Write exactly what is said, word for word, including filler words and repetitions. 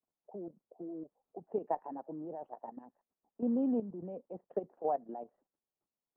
ku, ku, kupfeka kana kumira zvakanaka. Inini ndine a straightforward life.